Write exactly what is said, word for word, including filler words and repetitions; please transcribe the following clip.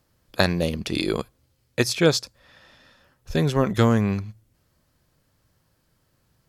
end name to you. It's just, things weren't going